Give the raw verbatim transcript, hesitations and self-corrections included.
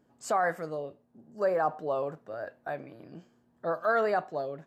Sorry for the late upload, but I mean, or early upload.